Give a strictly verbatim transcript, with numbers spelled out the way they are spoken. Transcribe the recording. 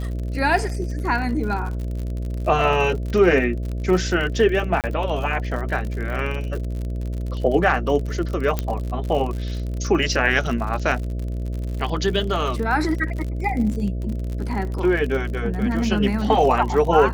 主要是体制材问题吧。呃，对，就是这边买到的拉皮儿感觉口感都不是特别好，然后处理起来也很麻烦。然后这边的主要是它的韧劲不太够。对对对对，就是你泡完之后